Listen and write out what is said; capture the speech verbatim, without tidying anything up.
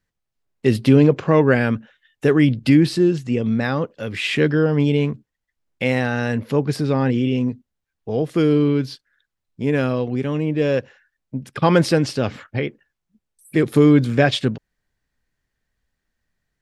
is doing a program that reduces the amount of sugar I'm eating and focuses on eating whole foods. You know, we don't need to common sense stuff, right? Foods, vegetables.